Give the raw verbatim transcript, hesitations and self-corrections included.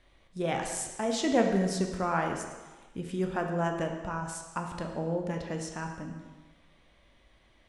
Yes, I should have been surprised if you had let that pass after all that has happened.